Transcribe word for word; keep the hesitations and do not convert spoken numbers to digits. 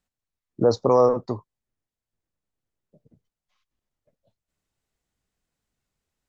¿Lo has probado tú?